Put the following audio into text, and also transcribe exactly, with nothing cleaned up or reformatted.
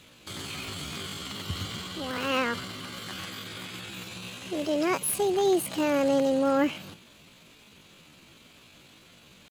Wow. You do not see these kind anymore.